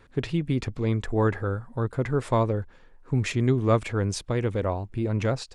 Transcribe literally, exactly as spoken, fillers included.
Could he be to blame toward her, or could her father, whom she knew loved her in spite of it all, be unjust?